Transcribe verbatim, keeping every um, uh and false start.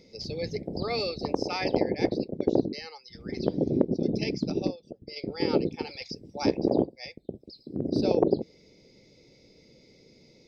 So as it grows inside there, it actually pushes down on the urethra. So it takes the hose from being round and kind of makes it flat. Okay? So